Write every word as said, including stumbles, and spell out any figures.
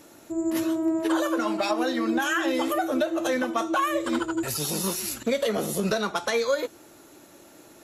Alam mo naman bawal yun na eh. Baka nasundan pa tayo ng patay. Hindi tayo masusundan ng patay, oy.